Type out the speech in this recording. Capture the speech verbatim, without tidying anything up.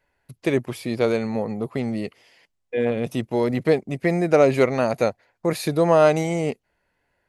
tutte le possibilità del mondo, quindi, ehm, tipo dipen dipende dalla giornata. Forse domani